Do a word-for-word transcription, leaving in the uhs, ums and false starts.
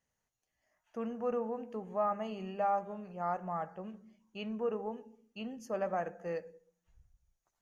துன்புறுவும் துவ்வாமை இல்லாகும் யார்மாட்டும் இன்புறுவும் இன்சொலவர்க்கு